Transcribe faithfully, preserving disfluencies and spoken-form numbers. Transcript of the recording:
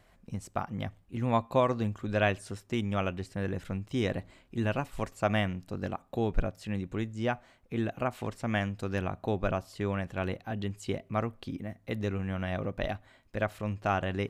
in Spagna. Il nuovo accordo includerà il sostegno alla gestione delle frontiere, il rafforzamento della cooperazione di polizia e il rafforzamento della cooperazione tra le agenzie marocchine e dell'Unione Europea per affrontare le